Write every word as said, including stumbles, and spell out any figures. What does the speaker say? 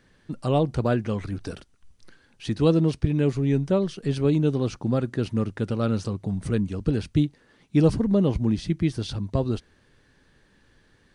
a l'alta vall del riu Ter. Situada en els Pirineus Orientals, és veïna de les comarques nord-catalanes del Conflent i el Vallespir i la formen els municipis de Sant Pau de